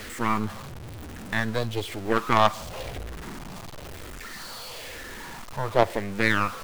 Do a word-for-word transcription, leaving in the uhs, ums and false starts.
from, and then just work off, work off from there.